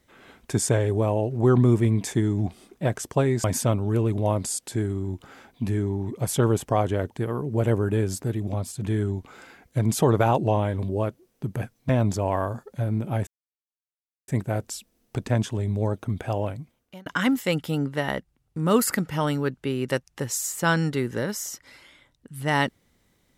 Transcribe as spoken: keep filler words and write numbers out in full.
to say, well, we're moving to X place. My son really wants to do a service project or whatever it is that he wants to do, and sort of outline what the plans are. And I think that's potentially more compelling. And I'm thinking that most compelling would be that the son do this, that